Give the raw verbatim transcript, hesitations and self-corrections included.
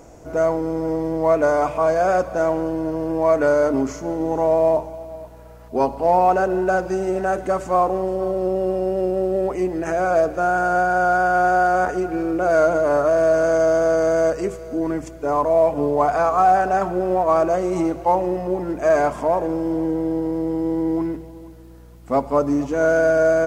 ولا حياة ولا نشورا وقال الذين كفروا إن هذا إلا إفك افتراه وأعانه عليه قوم آخرون فقد جاء